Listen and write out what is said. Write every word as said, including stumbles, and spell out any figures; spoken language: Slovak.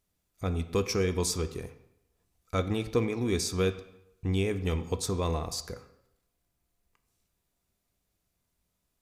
ani to, čo je vo svete. Ak niekto miluje svet, nie je v ňom Otcova láska.